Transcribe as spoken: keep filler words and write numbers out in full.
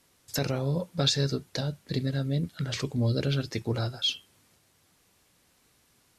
Per aquesta raó va ser adoptat primerament en les locomotores articulades.